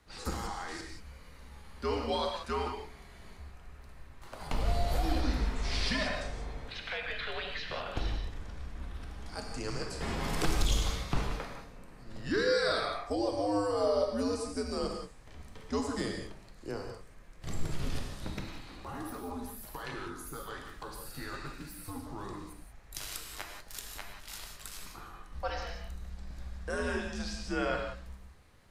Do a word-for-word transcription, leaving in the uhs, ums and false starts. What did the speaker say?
Don't walk, don't. Holy shit! It's perfect for weak spots. God damn it. Yeah! Whole lot more uh, realistic than the Gopher game. Yeah. Why are there always spiders that like are scared? But they're so gross. What is it? Uh, just uh,